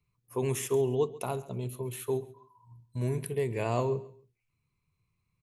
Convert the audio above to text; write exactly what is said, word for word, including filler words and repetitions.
Foi um show lotado também, foi um show muito legal.